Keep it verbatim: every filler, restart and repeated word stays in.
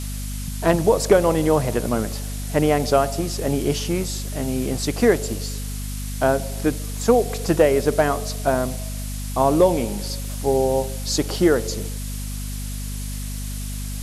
And what's going on in your head at the moment? Any anxieties, any issues, any insecurities? Uh, the talk today is about um, our longings for security.